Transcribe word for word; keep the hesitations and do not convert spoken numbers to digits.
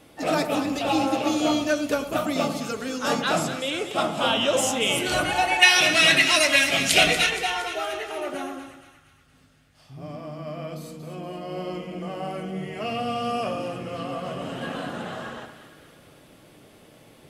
It's like eating the easy bee, doesn't come for free. She's a real lady. As for me, uh, you'll see. Slow everybody down and wind it all around. Slow everybody down and wind it all around. Hasta mañana.